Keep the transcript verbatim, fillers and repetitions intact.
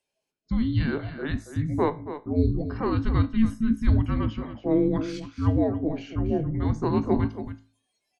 对也还行吧。我看了这个第四季，我真的是好失望，好失望，我没有想到他会